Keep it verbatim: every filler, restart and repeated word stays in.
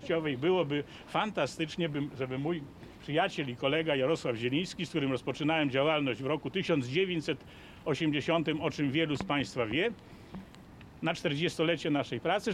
Byłoby fantastycznie, żeby mój przyjaciel i kolega Jarosław Zieliński, z którym rozpoczynałem działalność w roku tysiąc dziewięćset osiemdziesiątym, o czym wielu z Państwa wie, na czterdziestolecie naszej pracy,